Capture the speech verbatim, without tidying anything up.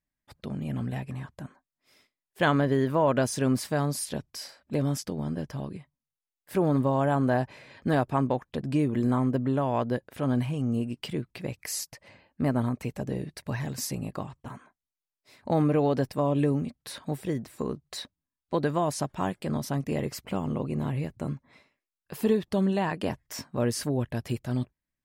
motorn genom lägenheten. Framme vid vardagsrumsfönstret blev han stående ett tag. Frånvarande nöp han bort ett gulnande blad från en hängig krukväxt medan han tittade ut på Hälsingegatan. Området var lugnt och fridfullt. Både Vasaparken och Sankt Eriksplan låg i närheten. Förutom läget var det svårt att hitta något